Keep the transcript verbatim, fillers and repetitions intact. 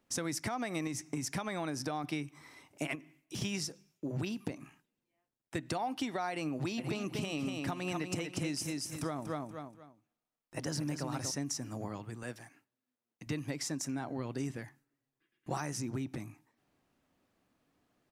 So he's coming, and he's, he's coming on his donkey, and he's weeping. The donkey riding, weeping king, king coming in coming to take, to take his, his, his throne. throne. That doesn't make a lot of sense in the world we live in. It didn't make sense in that world either. Why is he weeping?